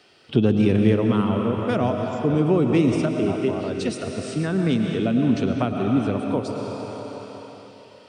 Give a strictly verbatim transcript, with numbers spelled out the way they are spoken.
da dire, vero Mauro? Però, come voi ben sapete, c'è stato finalmente l'annuncio da parte di Wizard of Coast